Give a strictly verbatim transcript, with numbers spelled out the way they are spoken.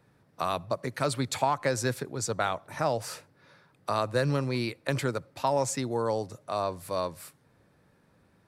Uh, but because we talk as if it was about health, uh, then when we enter the policy world of, of